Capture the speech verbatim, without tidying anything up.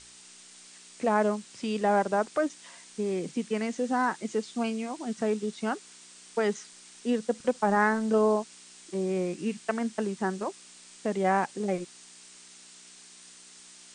Claro, sí, la verdad, pues eh, si tienes esa, ese sueño, esa ilusión, pues irte preparando, eh, irte mentalizando sería la